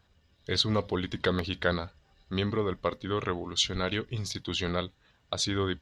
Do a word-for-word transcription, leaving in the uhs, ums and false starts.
Es una política mexicana, miembro del Partido Revolucionario Institucional, ha sido diputada